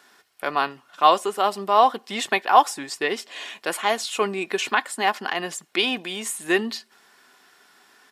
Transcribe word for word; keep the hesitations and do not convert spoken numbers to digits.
wenn man raus ist aus dem Bauch, die schmeckt auch süßlich. Das heißt, schon die Geschmacksnerven eines Babys sind